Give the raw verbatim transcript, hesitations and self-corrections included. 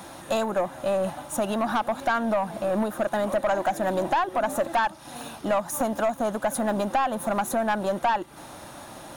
euros. Eh, seguimos apostando eh, muy fuertemente por la educación ambiental, por acercar los centros de educación ambiental, información ambiental